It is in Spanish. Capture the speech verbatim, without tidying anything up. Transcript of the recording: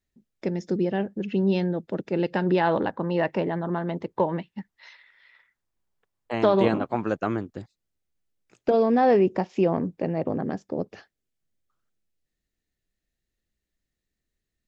que me estuviera riñendo porque le he cambiado la comida que ella normalmente come. Todo, Entiendo completamente. toda una dedicación tener una mascota.